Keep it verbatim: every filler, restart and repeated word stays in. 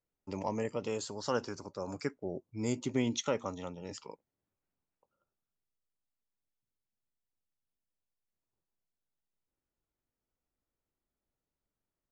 でもアメリカで過ごされてるってことはもう結構ネイティブに近い感じなんじゃないですか？